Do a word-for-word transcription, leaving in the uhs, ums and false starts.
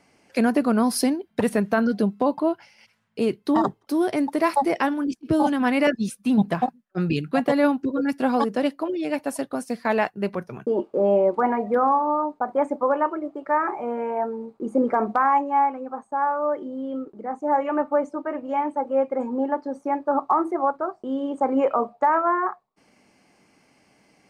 que no te conocen, presentándote un poco, eh, tú, tú entraste al municipio de una manera distinta también. Cuéntale un poco a nuestros auditores cómo llegaste a ser concejala de Puerto Montt. Sí, eh, bueno, yo partí hace poco en la política, eh, hice mi campaña el año pasado y gracias a Dios me fue súper bien, saqué tres mil ochocientos once votos y salí octava